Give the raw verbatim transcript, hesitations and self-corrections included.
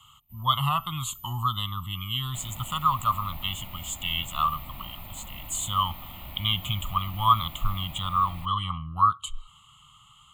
What happens over the intervening years is the federal government basically stays out of the way of the states. So in eighteen twenty-one, Attorney General William Wirt